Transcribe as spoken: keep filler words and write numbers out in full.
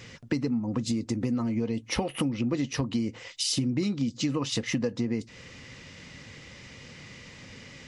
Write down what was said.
Bede Mangbuji Dimbenang Yore Choksung Rimbuji Chogi Shimbingi Jizo Shepshuda Debe